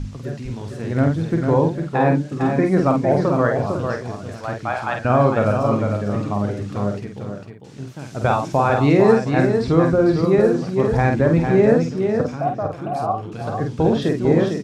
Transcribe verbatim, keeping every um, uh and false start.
of the demo set. You know, just to go. And the thing is, I'm also very honest. Like, I, I know that I've only been doing comedy for about five years, and two of those years were pandemic years. It's bullshit years.